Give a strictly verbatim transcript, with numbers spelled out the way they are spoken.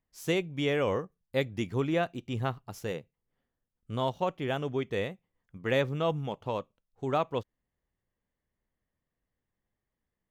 check বিয়েৰৰ এক দীঘলীয়া ইতিহাস আছে, নশ তিৰানব্বৈতে ব্ৰেভনভ মঠত সুৰা প্ৰচ